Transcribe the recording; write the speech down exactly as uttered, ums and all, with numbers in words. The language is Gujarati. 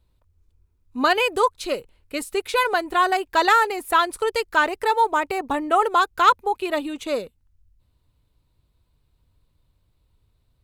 મને દુઃખ છે કે શિક્ષણ મંત્રાલય કલા અને સાંસ્કૃતિક કાર્યક્રમો માટે ભંડોળમાં કાપ મૂકી રહ્યું છે.